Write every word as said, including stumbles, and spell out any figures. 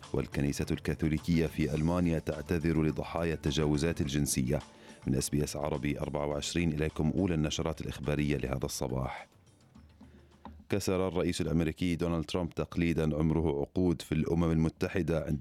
والكنيسة الكاثوليكية في ألمانيا تعتذر لضحايا التجاوزات الجنسية. من إس بي إس عربي أربعة وعشرين إليكم أولى النشرات الإخبارية لهذا الصباح. كسر الرئيس الأمريكي دونالد ترامب تقليدا عمره عقود في الأمم المتحدة